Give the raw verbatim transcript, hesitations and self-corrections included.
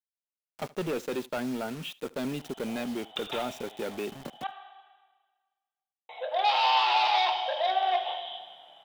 After their satisfying lunch, the family took a nap with the grass as their bed.